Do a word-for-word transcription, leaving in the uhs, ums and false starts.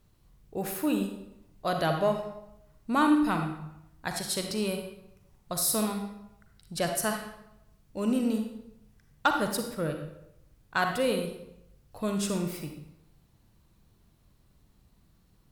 Ofui, Odabo, Mampam, Akyekyedeɛ, Osono, Gyata, Onini, Apetupre, Adoe, Konchomfi.